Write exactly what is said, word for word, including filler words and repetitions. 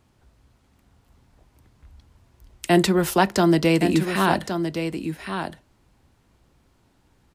And to reflect on the day that you've had. on the day that you've had.